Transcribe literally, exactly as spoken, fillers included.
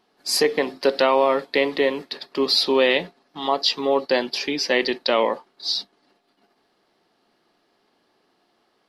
Second, the tower tended to sway much more than three-sided towers.